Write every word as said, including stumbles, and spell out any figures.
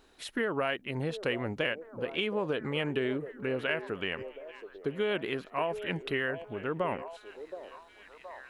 Shakespeare writes in his statement that the evil that men do lives after them. The good is oft interred with their bones.